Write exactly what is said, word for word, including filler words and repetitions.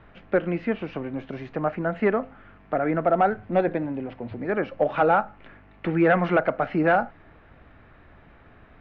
perniciosos sobre nuestro sistema financiero, para bien o para mal, no dependen de los consumidores. Ojalá tuviéramos la capacidad